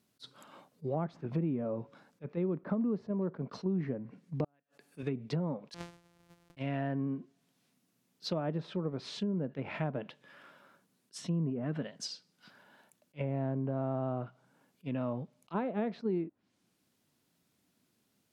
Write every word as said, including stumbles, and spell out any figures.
watch the video, that they would come to a similar conclusion, but they don't. And so I just sort of assume that they haven't seen the evidence. And, uh, you know, I actually